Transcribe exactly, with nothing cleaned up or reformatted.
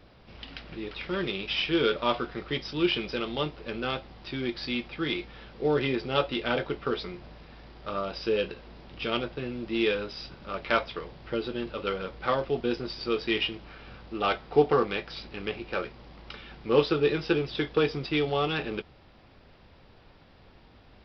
the attorney should offer concrete solutions in a month and not to exceed three, or he is not the adequate person, uh, said Jonathan Diaz uh, Castro, president of the powerful business association La Coparmex in Mexicali. Most of the incidents took place in Tijuana, and the